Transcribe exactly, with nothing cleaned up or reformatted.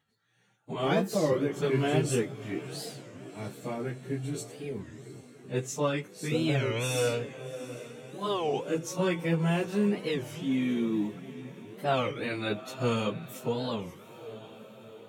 Well, I thought it could magic just, juice. I thought it could just heal me. It's like the, uh, whoa, it's like, imagine if you got in a tub full of